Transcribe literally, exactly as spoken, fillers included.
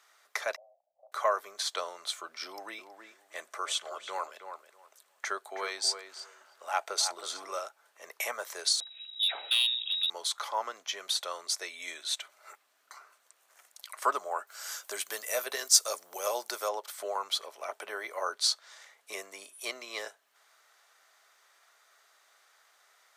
cutting, carving stones for jewelry and personal adornment. Turquoise, lapis lazuli, and amethyst, the most common gemstones they used. Furthermore, there's been evidence of well-developed forms of lapidary arts in the India